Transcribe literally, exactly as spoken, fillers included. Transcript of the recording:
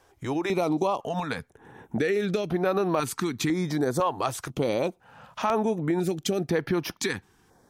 요리란과 오믈렛, 내일 더 빛나는 마스크 제이준에서 마스크팩, 한국민속촌 대표 축제